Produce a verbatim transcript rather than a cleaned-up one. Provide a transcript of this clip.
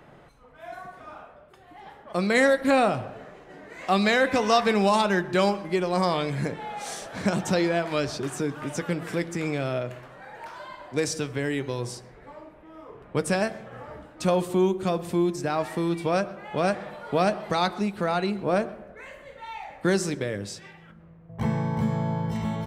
America! America, love, and water don't get along. I'll tell you that much. It's a, it's a conflicting uh, list of variables. What's that? Tofu, Cub Foods, Dow Foods, what? What? What? Broccoli, karate, what? Grizzly bears.